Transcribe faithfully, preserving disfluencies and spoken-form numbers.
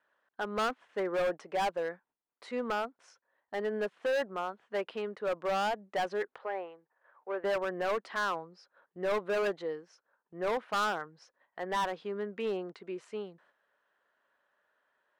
A month they rode together, two months, and in the third month they came to a broad desert plain, where there were no towns, no villages, no farms, and not a human being to be seen.